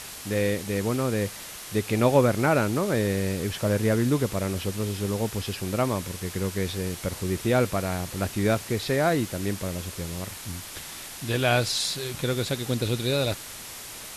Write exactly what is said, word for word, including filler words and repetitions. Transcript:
de, de bueno, de, de que no gobernaran, ¿no? Eh, Euskal Herria Bildu, que para nosotros desde luego pues es un drama, porque creo que es eh, perjudicial para la ciudad que sea y también para la sociedad navarra. De las, eh, creo que saqué cuentas otro día, de las